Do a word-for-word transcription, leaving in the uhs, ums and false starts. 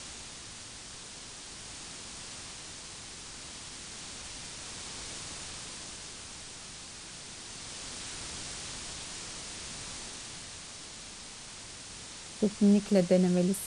Kesinlikle denemelisin.